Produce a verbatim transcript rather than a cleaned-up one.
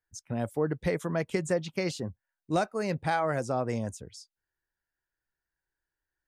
Can I afford to pay for my kids' education? Luckily, Empower has all the answers.